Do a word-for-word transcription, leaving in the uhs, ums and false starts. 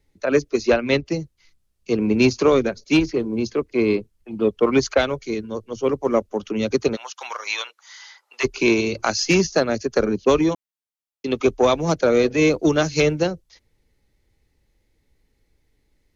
tal especialmente el ministro de las T I C, el ministro que, el doctor Lescano, que no, no solo por la oportunidad que tenemos como región de que asistan a este territorio, sino que podamos a través de una agenda